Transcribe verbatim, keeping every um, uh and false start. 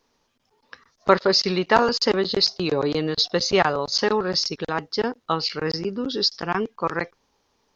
Per facilitar la seva gestió i en especial el seu reciclatge, els residus estaran correctament separats.